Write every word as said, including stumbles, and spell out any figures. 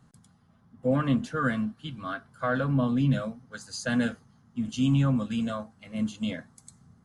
Born in Turin, Piedmont, Carlo Molino was the son of Eugenio Molino, an engineer.